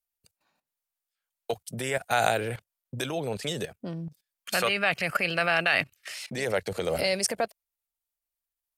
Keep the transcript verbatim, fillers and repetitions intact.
Och det är det låg någonting i det. Mm. Ja, det är verkligen skilda världar. Det är verkligen skilda världar. Eh, vi ska prata